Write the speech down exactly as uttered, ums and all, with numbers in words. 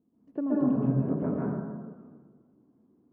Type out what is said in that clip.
Z tematu rozmowy programu.